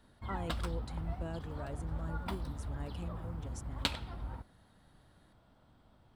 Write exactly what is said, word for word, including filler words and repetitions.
I caught him burglarizing my rooms when I came home just now.